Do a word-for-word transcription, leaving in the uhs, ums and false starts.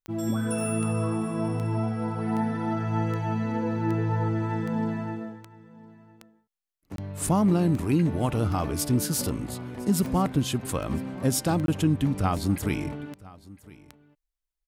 Farmland Rainwater Harvesting Systems is a partnership firm established in two thousand three.